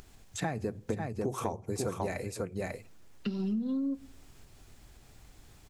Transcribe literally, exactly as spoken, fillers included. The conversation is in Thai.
ใช่จะเป็นภูเขาเป็นส่วนใหญ่ส่วนใหญ่อืม